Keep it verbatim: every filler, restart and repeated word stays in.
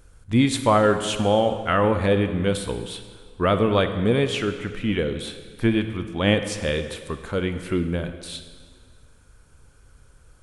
These fired small arrow-headed missiles, rather like miniature torpedoes, fitted with lance heads for cutting through nets.